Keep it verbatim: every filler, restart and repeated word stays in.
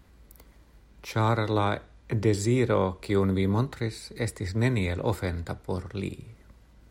Ĉar la deziro, kiun vi montris, estis neniel ofenda por li.